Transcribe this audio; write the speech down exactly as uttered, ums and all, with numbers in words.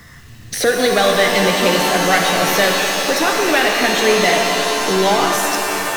certainly relevant in the case of Russia. So we're talking about a country that lost